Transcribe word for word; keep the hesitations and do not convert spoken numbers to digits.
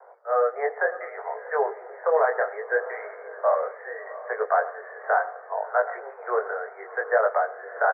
呃，年增率哈，就营收来讲，年增率呃是这个百分之十三，哦，那净利润呢也增加了百分之三，